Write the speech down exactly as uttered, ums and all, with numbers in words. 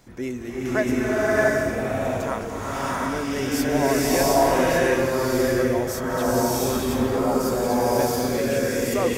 be the president at the time. And then the smaller guest would also turn over to all sorts of investigations and so